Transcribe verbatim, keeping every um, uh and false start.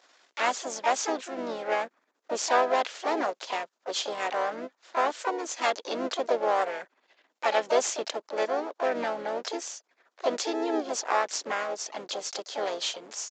As his vessel drew nearer, we saw a red flannel cap which he had on fall from his head into the water, but of this he took little or no notice, continuing his odd smiles and gesticulations.